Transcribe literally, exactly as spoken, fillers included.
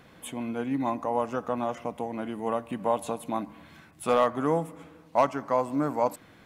Մանկավարժական աշխատողների որակի բարձրացման ծրագրով աճը կազմում է վաթսուն